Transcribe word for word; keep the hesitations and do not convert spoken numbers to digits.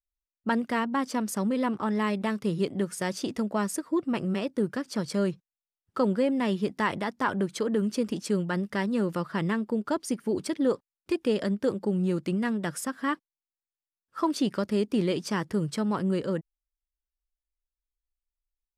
Bắn cá ba trăm sáu mươi lăm Online đang thể hiện được giá trị thông qua sức hút mạnh mẽ từ các trò chơi. Cổng game này hiện tại đã tạo được chỗ đứng trên thị trường bắn cá nhờ vào khả năng cung cấp dịch vụ chất lượng, thiết kế ấn tượng cùng nhiều tính năng đặc sắc khác. Không chỉ có thế, tỷ lệ trả thưởng cho mọi người ở